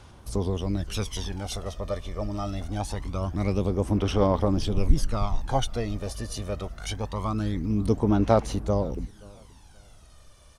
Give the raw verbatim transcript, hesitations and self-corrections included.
Został złożony przez Przedsiębiorstwo Gospodarki Komunalnej wniosek do Narodowego Funduszu Ochrony Środowiska. Koszt tej inwestycji według przygotowanej dokumentacji to